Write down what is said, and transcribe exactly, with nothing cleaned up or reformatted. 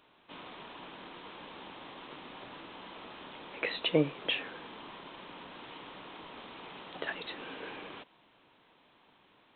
exchange, tighten.